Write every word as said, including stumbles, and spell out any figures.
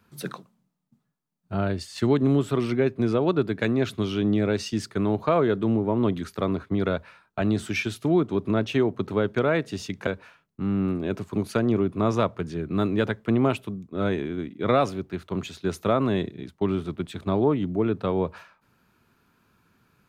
цикл. Сегодня мусоросжигательные заводы – это, конечно же, не российское ноу-хау. Я думаю, во многих странах мира они существуют. Вот на чей опыт вы опираетесь, и как это функционирует на Западе? Я так понимаю, что развитые, в том числе, страны используют эту технологию. Более того,